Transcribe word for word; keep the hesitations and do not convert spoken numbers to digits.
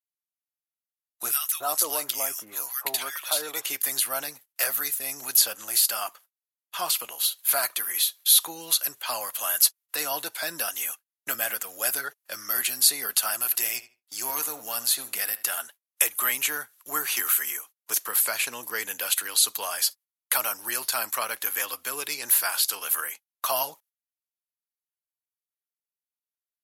Without the ones like you, who work tirelessly to keep things running, everything would suddenly stop. Hospitals, factories, schools, and power plants, they all depend on you. No matter the weather, emergency, or time of day, you're the ones who get it done. At Grainger, we're here for you with professional-grade industrial supplies. Count on real-time product availability and fast delivery. Call